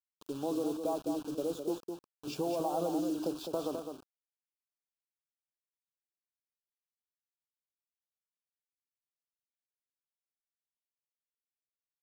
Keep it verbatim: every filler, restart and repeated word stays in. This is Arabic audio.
النظر بتاعتي اللي انت درسته مش هو العمل اللي انت تشتغل.